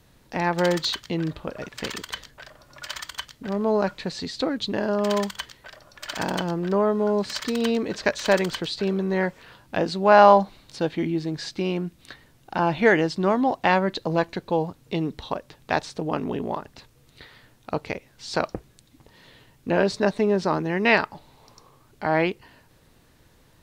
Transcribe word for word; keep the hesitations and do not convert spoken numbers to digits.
average input, I think. Normal electricity storage, no. Um, normal steam, it's got settings for steam in there as well, so if you're using steam. Uh, here it is, normal average electrical input. That's the one we want. Okay, so notice nothing is on there now. Alright,